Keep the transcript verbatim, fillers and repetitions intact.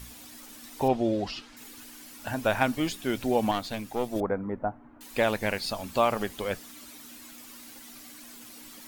kovuus. Hän, tai hän pystyy tuomaan sen kovuuden, mitä Kälkärissä on tarvittu. Et